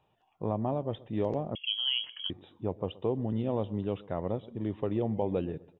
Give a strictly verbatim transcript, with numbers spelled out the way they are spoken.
La mala bestiola havia dits i el pastor munyia les millors cabres i li oferia un bol de llet.